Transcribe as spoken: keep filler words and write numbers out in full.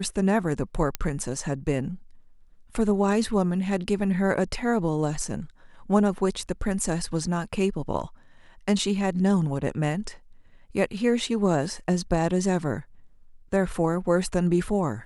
worse than ever the poor princess had been, for the wise woman had given her a terrible lesson, one of which the princess was not capable, and she had known what it meant. Yet here she was, as bad as ever, therefore worse than before.